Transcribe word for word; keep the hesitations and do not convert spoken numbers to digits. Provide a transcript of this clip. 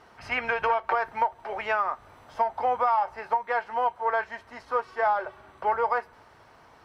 Maxime ne doit pas être mort pour rien. Son combat, ses engagements pour la justice sociale, pour le respect